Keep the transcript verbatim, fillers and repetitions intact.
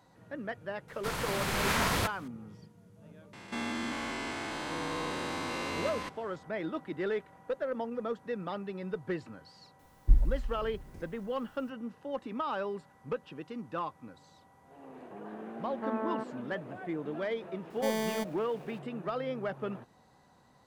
and met their colour-coordinated plans. The Welsh Forest may look idyllic, but they're among the most demanding in the business. On this rally, there'd be one hundred forty miles, much of it in darkness. Malcolm Wilson led the field away in Ford's new world-beating rallying weapon,